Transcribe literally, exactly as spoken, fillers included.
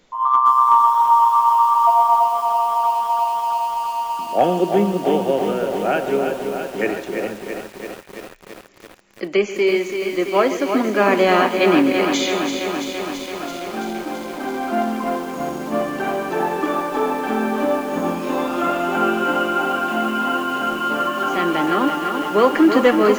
This is the Voice of Mongolia in English. Welcome to the Voice